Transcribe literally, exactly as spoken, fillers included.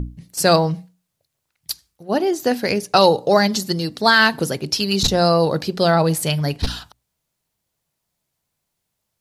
So what is the phrase? Oh, Orange is the New Black was like a T V show, or people are always saying like,